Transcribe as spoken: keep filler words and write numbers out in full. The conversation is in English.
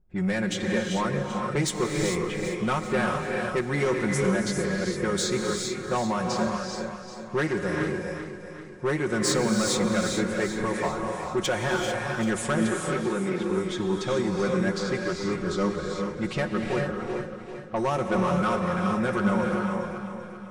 You manage to get one Facebook page knocked down. It reopens the next day, but it goes secret. Dull mindset. Greater than. Greater than so unless you've got a good fake profile, which I have, and you're friends with people in these groups who will tell you where the next secret group is open. You can't report them. A lot of them I'm not in and I'll never know about.